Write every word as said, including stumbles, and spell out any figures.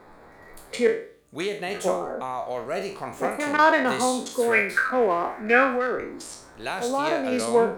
Tier We at NATO are already confronting this. If you're not in a homeschooling co-op, no worries. Last a lot year of these alone, work